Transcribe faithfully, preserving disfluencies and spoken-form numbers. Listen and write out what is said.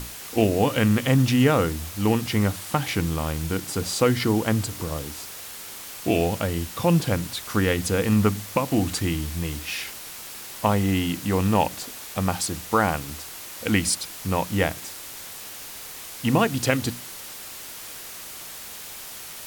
Or an N G O launching a fashion line that's a social enterprise. Or a content creator in the bubble tea niche, that is you're not a massive brand, at least not yet. You might be tempted